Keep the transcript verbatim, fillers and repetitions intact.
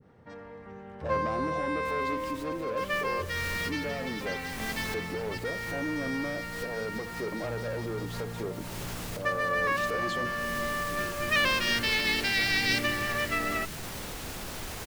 Bende Honda Forza iki yüz elli var. O idari zaten. Sürekli orada. Onun yanına e, bakıyorum, arada alıyorum, satıyorum. E, işte en son